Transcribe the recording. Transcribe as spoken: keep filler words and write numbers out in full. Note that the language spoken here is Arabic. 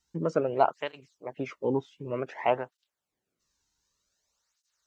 مثلا لا خارج ما فيش خالص، ما عملتش حاجه.